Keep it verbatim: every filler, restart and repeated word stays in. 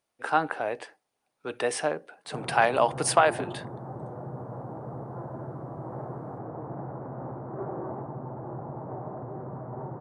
Krankheit wird deshalb zum Teil auch bezweifelt.